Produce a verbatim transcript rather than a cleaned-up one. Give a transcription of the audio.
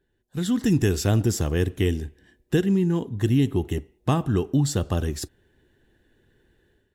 Resulta interesante saber que el término griego que Pablo usa para expresar